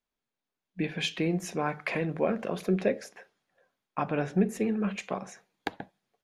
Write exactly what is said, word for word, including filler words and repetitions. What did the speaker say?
Wir verstehen zwar kein Wort aus dem Text, aber das Mitsingen macht Spaß.